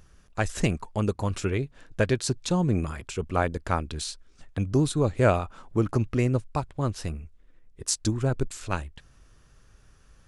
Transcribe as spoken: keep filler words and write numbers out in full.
"I think, on the contrary, that it's a charming night," replied the Countess, "and those who are here will complain of but one thing. It's too rapid flight."